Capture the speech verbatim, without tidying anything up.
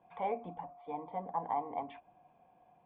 stellt die Patientin an einen entsprechenden